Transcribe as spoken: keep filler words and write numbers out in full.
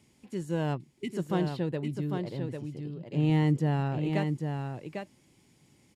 It is a it's a fun show that we do at Embassy City, and uh, and uh, it got uh, it got.